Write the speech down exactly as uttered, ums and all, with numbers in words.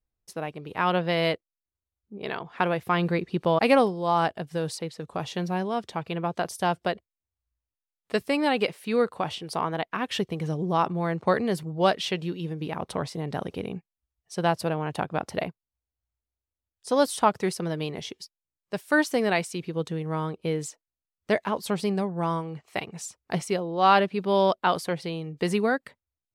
so that I can be out of it? You know, how do I find great people? I get a lot of those types of questions. I love talking about that stuff. But the thing that I get fewer questions on that I actually think is a lot more important is what should you even be outsourcing and delegating? So that's what I want to talk about today. So let's talk through some of the main issues. The first thing that I see people doing wrong is they're outsourcing the wrong things. I see a lot of people outsourcing busy work